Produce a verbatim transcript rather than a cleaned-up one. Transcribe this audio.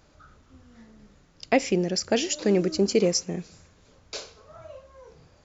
афина расскажи что нибудь интересное